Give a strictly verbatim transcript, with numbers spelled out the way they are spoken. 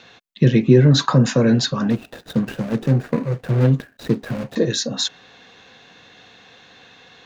Die Regierungskonferenz war nicht zum Scheitern verurteilt, sie tat es aus